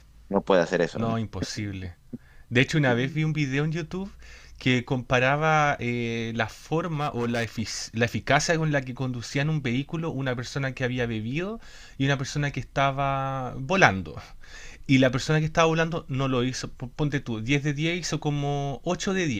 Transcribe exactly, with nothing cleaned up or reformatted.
No puede hacer eso, No, ¿no? imposible. De hecho, una vez vi un video en YouTube que comparaba eh, la forma o la, efic- la eficacia con la que conducían un vehículo una persona que había bebido y una persona que estaba volando. Y la persona que estaba volando no lo hizo, p- ponte tú, diez de diez hizo como ocho de diez.